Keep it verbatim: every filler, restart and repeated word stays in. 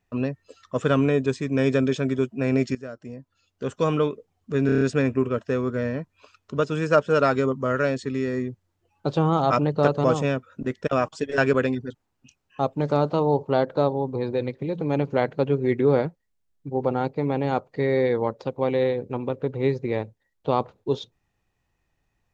हमने, और फिर हमने जैसी नई जनरेशन की जो नई-नई चीज़ें आती हैं, तो उसको हम लोग बिज़नेस में इंक्लूड करते हुए गए हैं। तो बस उसी हिसाब से सर आगे ब बढ़ रहे हैं, इसीलिए अच्छा हाँ, आप आपने कहा तक था ना, पहुँचे हैं अब। देखते हैं आपसे भी आगे बढ़ेंगे फिर। आपने कहा था वो फ्लैट का वो भेज देने के लिए, तो मैंने फ्लैट का जो वीडियो है वो बना के मैंने आपके व्हाट्सएप वाले नंबर पे भेज दिया है। तो आप उस